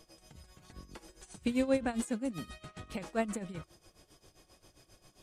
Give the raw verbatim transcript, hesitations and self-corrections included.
비오에이 방송은 객관적인